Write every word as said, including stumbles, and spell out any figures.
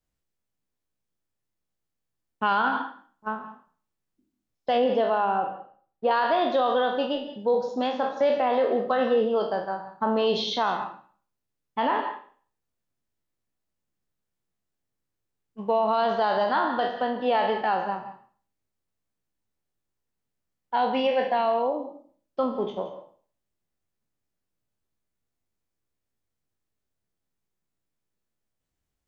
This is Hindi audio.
हाँ हाँ, सही जवाब। याद है ज्योग्राफी की बुक्स में सबसे पहले ऊपर यही होता था हमेशा, है ना। बहुत ज्यादा ना, बचपन की यादें ताजा। अब ये बताओ, तुम पूछो।